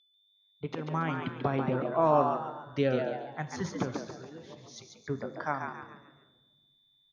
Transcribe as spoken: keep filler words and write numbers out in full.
determined by their all their ancestors' relationship to the kami.